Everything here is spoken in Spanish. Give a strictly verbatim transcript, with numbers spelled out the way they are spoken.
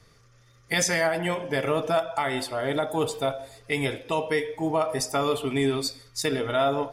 Ese año derrota a Israel Acosta en el Tope Cuba-Estados Unidos celebrado